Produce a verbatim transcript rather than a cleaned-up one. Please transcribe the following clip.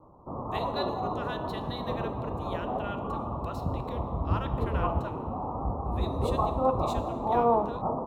बेङ्गलूरुतः चेन्नैनगरं प्रति यात्रार्थं बस् टिकेट् आरक्षणार्थं विंशतिप्रतिशतं यावत्